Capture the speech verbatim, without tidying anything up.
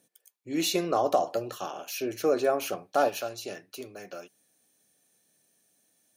鱼腥脑岛灯塔是浙江省岱山县境内的